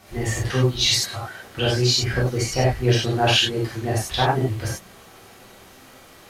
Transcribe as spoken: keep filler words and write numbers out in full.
для сотрудничества в различных областях между нашими двумя странами